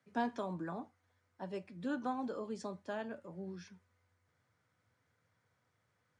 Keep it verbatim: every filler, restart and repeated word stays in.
peinte en blanc avec deux bandes horizontales rouges.